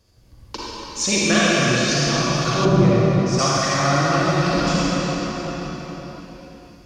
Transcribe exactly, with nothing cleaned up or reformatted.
Saint Matthew's is in Columbia, South Carolina.